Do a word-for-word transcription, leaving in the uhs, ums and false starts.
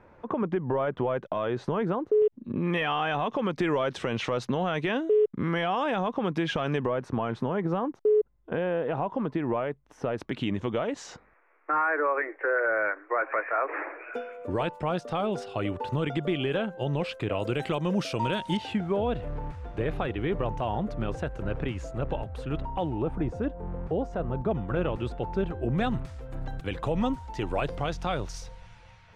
Du har kommet til Bright White Eyes nå, ikke sant? Ja, jeg har kommet til Right French Fries nå, har jeg ikke? Ja, jeg har kommet til Shiny Bright Smiles nå, ikke sant? Eh, jeg har kommet til Right Size Bikini for Guys. Nei, du har ringt uh, Right Price Tiles. Right Price Tiles har gjort Norge billigere og norsk radioreklame morsommere i tjue år. Det feirer vi blant annet med å sette ned prisene på absolutt alle fliser og sende gamle radiospotter om igjen. Velkommen til Right Price Tiles.